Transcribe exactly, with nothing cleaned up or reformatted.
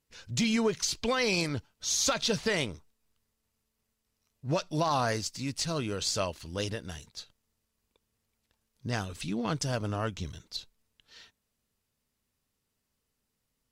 do you explain such a thing? What lies do you tell yourself late at night? Now, if you want to have an argument